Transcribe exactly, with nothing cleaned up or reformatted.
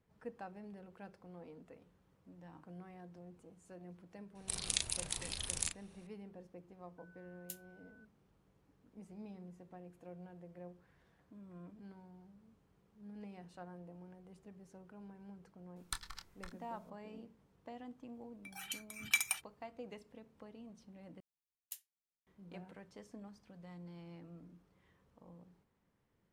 cât avem de lucrat cu noi întâi. Da. Cu noi adulții. Să ne putem pune să putem privi din perspectiva copilului. Mi se, mie mi se pare extraordinar de greu. Mm. Nu, nu ne e așa la îndemână, deci trebuie să lucrăm mai mult cu noi. Da, păi parenting-ul, din păcate, e despre părinți, nu e de... Da. E procesul nostru de a ne uh,